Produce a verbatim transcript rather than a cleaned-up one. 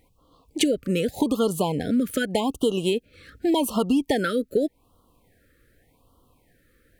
جو اپنے خود غرضانہ مفادات کے لیے مذہبی تناؤ کو